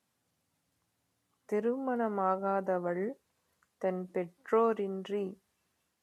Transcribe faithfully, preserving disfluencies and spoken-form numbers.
திருமண மாகாதவள் தன்பெற்றோ ரின்றி